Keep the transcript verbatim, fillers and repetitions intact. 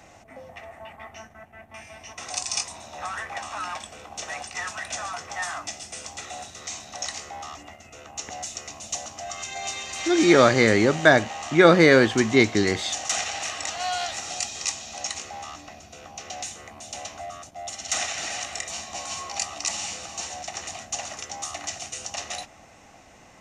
Look at your hair. Your back. Your hair is ridiculous.